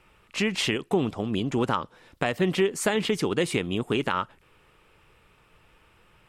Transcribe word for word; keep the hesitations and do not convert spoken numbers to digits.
支持共同民主党，百分之三十九的选民回答